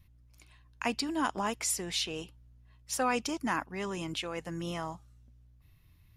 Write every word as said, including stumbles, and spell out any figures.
I do not like sushi, so I did not really enjoy the meal.